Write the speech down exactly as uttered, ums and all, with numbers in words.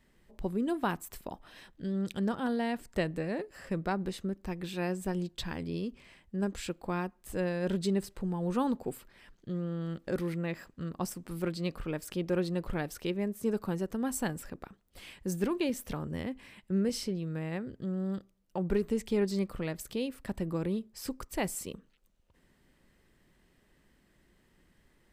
powinowactwo. No ale wtedy chyba byśmy także zaliczali na przykład rodziny współmałżonków różnych osób w rodzinie królewskiej do rodziny królewskiej, więc nie do końca to ma sens chyba. Z drugiej strony myślimy o brytyjskiej rodzinie królewskiej w kategorii sukcesji.